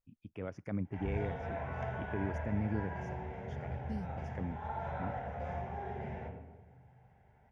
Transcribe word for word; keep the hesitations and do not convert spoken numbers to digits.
y, y que básicamente llegas y, y te digo, está en medio de la selva, sí. Básicamente, ¿no?